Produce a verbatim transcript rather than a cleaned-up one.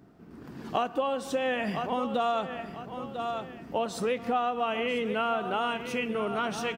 A to se onda oslikava i na načinu našeg